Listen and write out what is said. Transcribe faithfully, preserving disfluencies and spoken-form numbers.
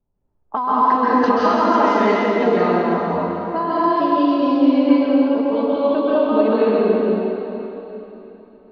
아, 그 가사 잘 기억이 안 나.